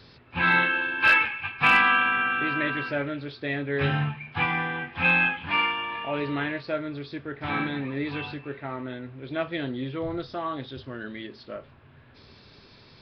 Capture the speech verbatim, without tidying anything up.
These major sevens are standard. All these minor sevens are super common. These are super common. There's nothing unusual in the song. It's just more intermediate stuff.